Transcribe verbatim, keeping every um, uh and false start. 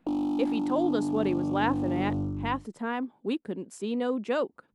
If he told us what he was laughing at, half the time we couldn't see no joke.